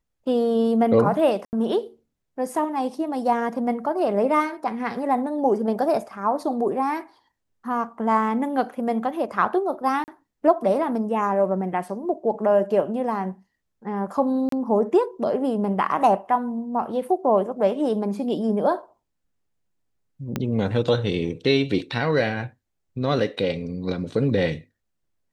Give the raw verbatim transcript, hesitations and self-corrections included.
thì mình có Đúng. thể thẩm mỹ, rồi sau này khi mà già thì mình có thể lấy ra, chẳng hạn như là nâng mũi thì mình có thể tháo sùng mũi ra, hoặc là nâng ngực thì mình có thể tháo túi ngực ra. Lúc đấy là mình già rồi và mình đã sống một cuộc đời kiểu như là à, không hối tiếc, bởi vì mình đã đẹp trong mọi giây phút rồi, lúc đấy thì mình suy nghĩ gì nữa. Nhưng mà theo tôi thì cái việc tháo ra nó lại càng là một vấn đề.